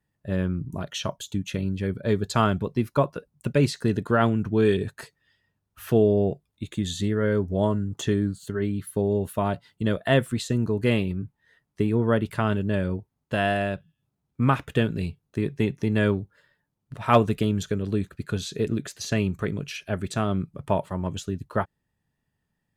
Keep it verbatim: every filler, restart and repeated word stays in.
Um, like shops do change over, over time, but they've got the, the basically the groundwork for Yakuza zero, one, two, three, four, five. You know, every single game, they already kind of know their map, don't they? They they they know how the game's going to look because it looks the same pretty much every time, apart from obviously the graphics.